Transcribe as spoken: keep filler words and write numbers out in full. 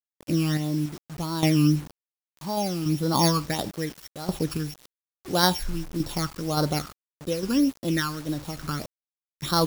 and buying homes and all of that great stuff, which is last week we talked a lot about building, and now we're going to talk about how